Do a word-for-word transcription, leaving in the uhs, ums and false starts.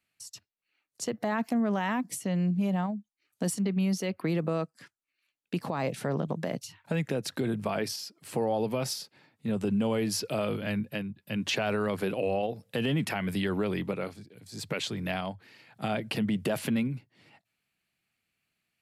sit back and relax and, you know, listen to music, read a book, be quiet for a little bit. I think that's good advice for all of us. You know, the noise of and and and chatter of it all at any time of the year, really, but especially now, uh, can be deafening.